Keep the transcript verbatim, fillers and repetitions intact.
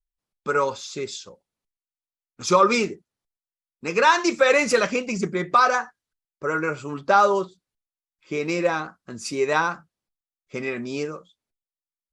proceso. No se olvide. Una gran diferencia la gente que se prepara para los resultados genera ansiedad, genera miedos.